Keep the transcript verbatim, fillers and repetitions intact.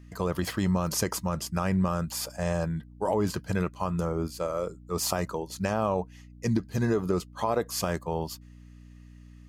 every three months, six months, nine months, and we're always dependent upon those uh, those cycles. Now, independent of those product cycles,